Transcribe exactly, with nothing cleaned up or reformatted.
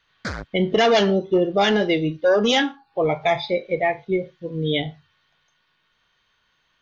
Entraba al núcleo urbano de Vitoria por la calle Heraclio Fournier.